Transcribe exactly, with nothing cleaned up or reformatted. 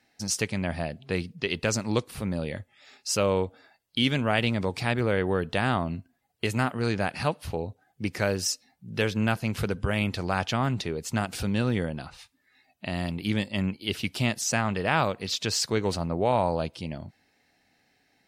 doesn't stick in their head. They, they it doesn't look familiar. So even writing a vocabulary word down is not really that helpful because there's nothing for the brain to latch on to. It's not familiar enough. And even and if you can't sound it out, it's just squiggles on the wall, like, you know,